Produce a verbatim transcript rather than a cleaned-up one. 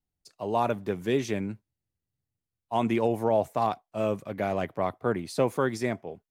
a lot of division on the overall thought of a guy like Brock Purdy. So, for example,